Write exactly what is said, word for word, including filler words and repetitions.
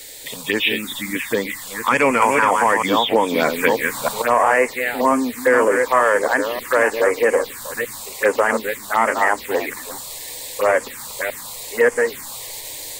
conditions do you think? I don't know how hard you swung that thing. Well, I swung fairly hard. I'm surprised I hit it because I'm not an athlete. But it